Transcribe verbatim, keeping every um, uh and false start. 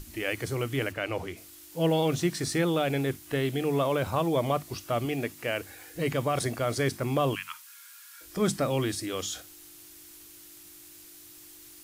Tie eikä se ole vieläkään ohi. Olo on siksi sellainen, ettei minulla ole halua matkustaa minnekään, eikä varsinkaan seistä mallina. Toista olisi, jos...